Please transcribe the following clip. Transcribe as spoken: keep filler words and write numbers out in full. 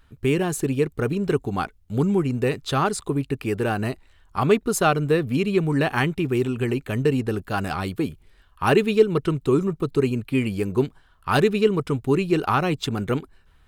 பேராசிரியர் பிரவீந்திர குமார் முன்மொழிந்த சார்ஸ் கொவிட்டுக்கு எதிரான அமைப்பு சார்ந்த வீரியமுள்ள ஆன்டி வைரல்களை கண்டறிதலுக்கான ஆய்வை அறிவியல் மற்றும் தொழில்நுட்பத் துறையின் கீழ் இயங்கும் அறிவியல் மற்றும் பொறியியல் ஆராய்ச்சி மன்றம்